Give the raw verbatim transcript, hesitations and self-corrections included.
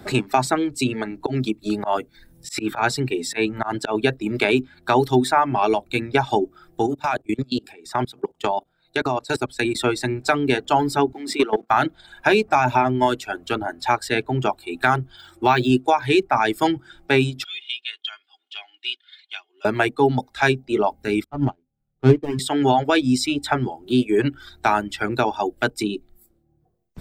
田發生致命工業意外，事發星期四晏晝一點幾，九肚山馬樂徑一號寶柏苑二期三十六座，一個七十四歲姓曾嘅裝修公司老闆喺大廈外牆進行拆卸工作期間，懷疑颳起大風，被吹起嘅帳篷撞跌，由兩米高木梯跌落地昏迷。佢被送往威爾斯親王醫院，但搶救後不治。